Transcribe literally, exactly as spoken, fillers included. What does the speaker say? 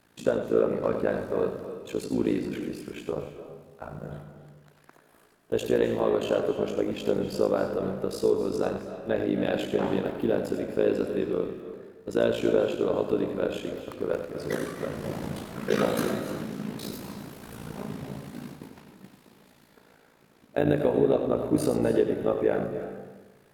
Istentől, ami Atyánktól, és az Úr Jézus Krisztustól. Amen. Testvéreim, hallgassátok most meg Istenünk szavát, amit a szól hozzánk Nehémiás könyvének kilencedik fejezetéből, az első verstől a hatodik versig a következőkben. Ennek a hónapnak huszonnegyedik napján